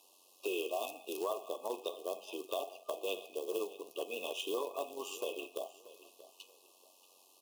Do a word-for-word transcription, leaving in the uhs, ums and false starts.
Teheran, igual que moltes grans ciutats, pateix de greu contaminació atmosfèrica.